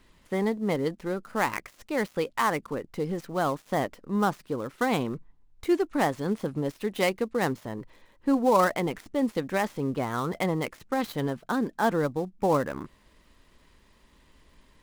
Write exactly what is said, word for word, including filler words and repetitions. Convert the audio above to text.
then admitted through a crack scarcely adequate to his well-set, muscular frame, to the presence of Mister Jacob Remsen, who wore an expensive dressing gown and an expression of unutterable boredom.